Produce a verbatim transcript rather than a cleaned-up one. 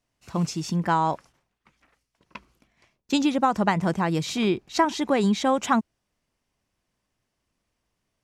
同期新高。经济日报头版头条也是上市柜营收创